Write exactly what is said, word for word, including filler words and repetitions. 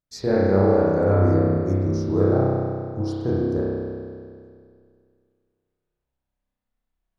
Haizeak gauean garabiak mugitu zuela uste dute.